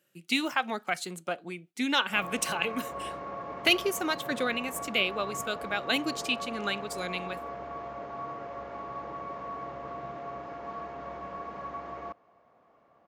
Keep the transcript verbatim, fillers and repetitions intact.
We do have more questions, but we do not have the time. Thank you so much for joining us today while we spoke about language teaching and language learning with